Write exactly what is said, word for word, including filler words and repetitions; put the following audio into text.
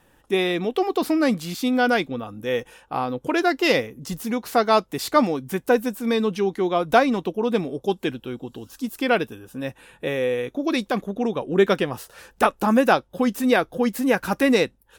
で、もともとそんなに自信がない子なんで、あの、これだけ実力差があって、しかも絶対絶命の状況が大のところでも起こってるということを突きつけられてですね、えー、ここで一旦心が折れかけます。だ、ダメだ、こいつには、こいつには勝てねえ。